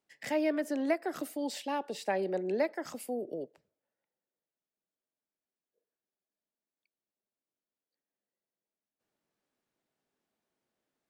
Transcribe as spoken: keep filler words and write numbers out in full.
Ga je met een lekker gevoel slapen, sta je met een lekker gevoel op.